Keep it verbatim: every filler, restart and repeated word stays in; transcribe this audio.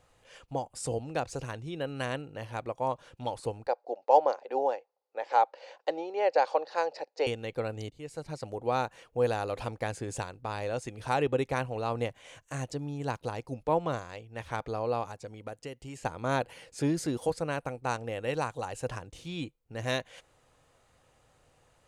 เหมาะสมกับสถานที่นั้นๆนะครับแล้วก็เหมาะสมกับกลุ่มเป้าหมายด้วยนะครับอันนี้เนี่ยจะค่อนข้างชัดเจนในกรณีที่ถ้าสมมุติว่าเวลาเราทำการสื่อสารไปแล้วสินค้าหรือบริการของเราเนี่ยอาจจะมีหลากหลายกลุ่มเป้าหมายนะครับแล้วเราอาจจะมีบัดเจ็ตที่สามารถซื้อสื่อโฆษณาต่างๆเนี่ยได้หลากหลายสถานที่นะฮะ